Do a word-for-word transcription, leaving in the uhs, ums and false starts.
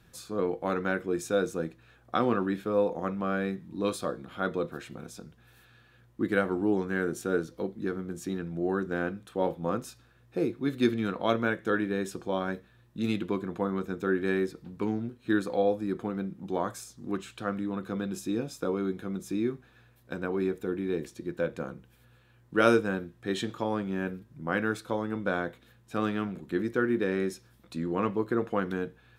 So automatically says like, I want to refill on my losartan, high blood pressure medicine. We could have a rule in there that says, oh, you haven't been seen in more than twelve months. Hey, we've given you an automatic thirty day supply. You need to book an appointment within thirty days. Boom, here's all the appointment blocks. Which time do you want to come in to see us? That way we can come and see you. And that way you have thirty days to get that done. Rather than patient calling in, my nurse calling them back, telling them, we'll give you thirty days. Do you want to book an appointment?